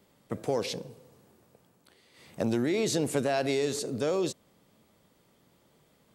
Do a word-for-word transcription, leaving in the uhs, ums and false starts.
proportion. And the reason for that is those